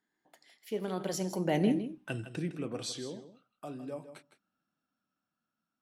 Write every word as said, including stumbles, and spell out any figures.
Firmen el present conveni en triple versió al lloc